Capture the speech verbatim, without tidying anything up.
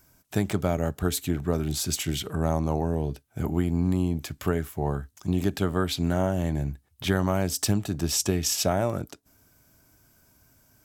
think about our persecuted brothers and sisters around the world that we need to pray for. And you get to verse nine, and Jeremiah is tempted to stay silent.